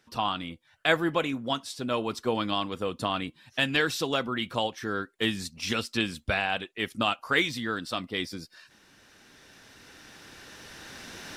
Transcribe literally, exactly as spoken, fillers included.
Ohtani. Everybody wants to know what's going on with Ohtani, and their celebrity culture is just as bad, if not crazier in some cases.